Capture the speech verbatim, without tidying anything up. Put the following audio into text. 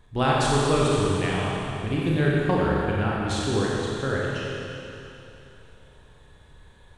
Blacks were close to him now, but even their color could not restore his courage.